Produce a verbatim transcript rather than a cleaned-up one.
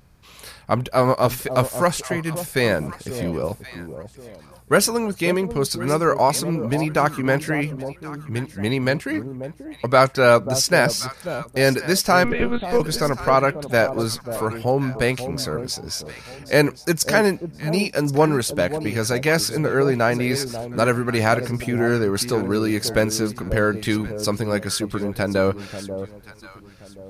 I'm, I'm a, f a frustrated fan, if you will. Wrestling with Gaming posted another awesome mini documentary, mini-mentary, about uh, the S N E S, and this time it was focused on a product that was for home banking services. And it's kind of neat in one respect, because I guess in the early nineties, not everybody had a computer. They were still really expensive compared to something like a Super Nintendo.